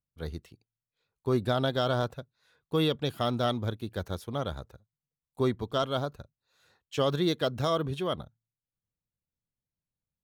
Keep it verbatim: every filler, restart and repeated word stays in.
رہی تھی۔ کوئی گانا گا رہا تھا، کوئی اپنے خاندان بھر کی کتھا سنا رہا تھا، کوئی پکار رہا تھا، چودھری ایک ادھا اور بھجوانا۔